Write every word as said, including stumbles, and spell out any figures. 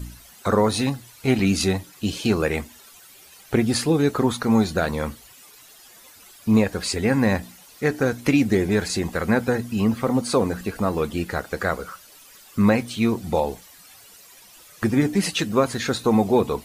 Рози, Элизе и Хиллари. Предисловие к русскому изданию. Метавселенная – это три дэ-версия интернета и информационных технологий как таковых. Мэтью Болл. К две тысячи двадцать шестому году